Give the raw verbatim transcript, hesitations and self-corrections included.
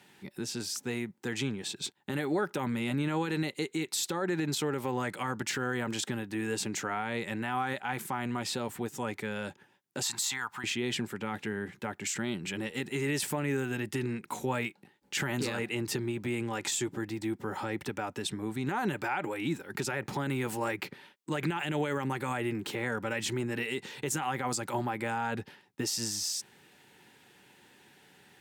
This is, they, they're geniuses. And it worked on me. And you know what? And it, it started in sort of a like arbitrary, I'm just going to do this and try. And now I, I find myself with like a, a sincere appreciation for Doctor Doctor Strange. And it, it, it is funny though that it didn't quite translate yeah. into me being like super de-duper hyped about this movie. Not in a bad way either, because I had plenty of like, like not in a way where I'm like, oh, I didn't care, but I just mean that it, it's not like I was like, oh my God, this is...